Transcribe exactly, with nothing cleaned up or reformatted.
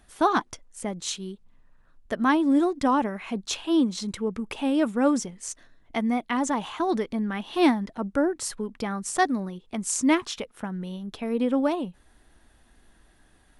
thought, said she, that my little daughter had changed into a bouquet of roses, and that as I held it in my hand, a bird swooped down suddenly and snatched it from me and carried it away.